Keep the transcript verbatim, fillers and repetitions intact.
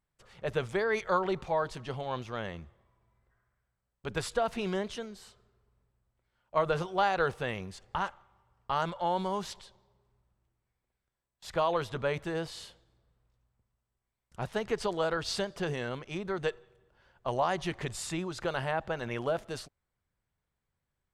at the very early parts of Jehoram's reign. But the stuff he mentions are the latter things. I, I'm almost, scholars debate this. I think it's a letter sent to him, either that Elijah could see was going to happen and he left this